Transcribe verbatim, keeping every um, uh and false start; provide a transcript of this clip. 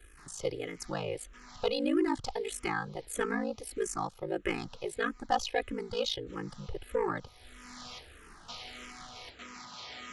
city and its ways, but he knew enough to understand that summary dismissal from a bank is not the best recommendation one can put forward.